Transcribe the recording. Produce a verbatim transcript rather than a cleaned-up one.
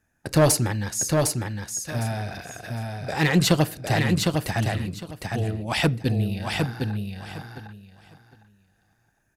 التواصل مع الناس التواصل مع الناس آه آه أنا عندي شغف أنا عندي شغف تعلم تعلم وأحب إني أحب إني